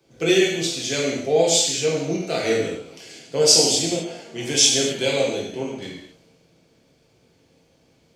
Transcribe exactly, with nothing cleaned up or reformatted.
empregos, que geram impostos, que geram muita renda. Então essa usina, o investimento dela é em torno de